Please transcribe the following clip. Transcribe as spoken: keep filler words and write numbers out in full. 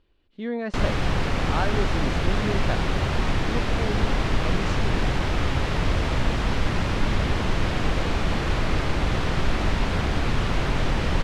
Hearing I say, I was in this Indian town, looking on the street.